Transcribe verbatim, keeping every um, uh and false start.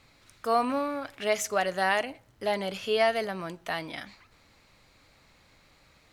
¿Cómo resguardar la energía de la montaña?